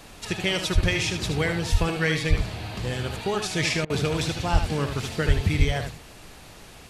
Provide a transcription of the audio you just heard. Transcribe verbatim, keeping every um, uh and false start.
The Cancer Patients Awareness Fundraising, and of course this show is always a platform for spreading pediatric